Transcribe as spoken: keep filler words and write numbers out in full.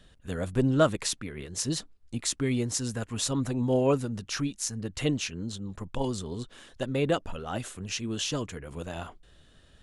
There have been love experiences, experiences that were something more than the treats and attentions and proposals that made up her life when she was sheltered over there.